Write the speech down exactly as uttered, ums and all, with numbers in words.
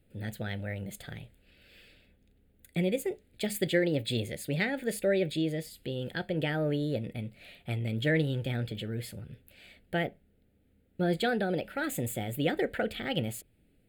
And that's why I'm wearing this tie. And it isn't just the journey of Jesus. We have the story of Jesus being up in Galilee and, and, and then journeying down to Jerusalem. But, well, as John Dominic Crossan says, the other protagonists